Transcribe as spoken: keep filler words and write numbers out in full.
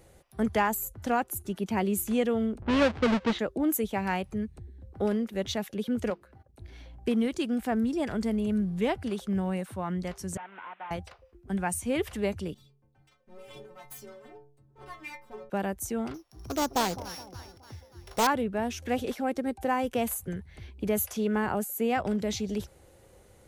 Und das trotz Digitalisierung, geopolitischer Unsicherheiten und wirtschaftlichem Druck. Benötigen Familienunternehmen wirklich neue Formen der Zusammenarbeit? Und was hilft wirklich? Mehr Innovation oder mehr Kooperation? Oder beides? Darüber spreche ich heute mit drei Gästen, die das Thema aus sehr unterschiedlichen